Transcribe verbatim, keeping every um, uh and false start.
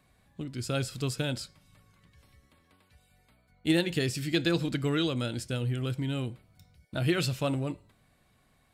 Look at the size of those hands. In any case, if you can tell who the Gorilla Man is down here, let me know. Now here's a fun one.